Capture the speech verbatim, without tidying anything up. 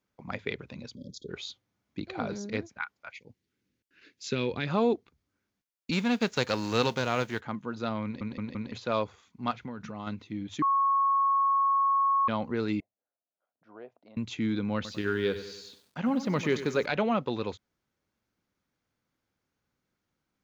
my favorite thing is monsters because mm. it's that special. So I hope, even if it's like a little bit out of your comfort zone and, and, and yourself much more drawn to super, don't really drift into the more serious. I don't want to say more serious because like I don't want to belittle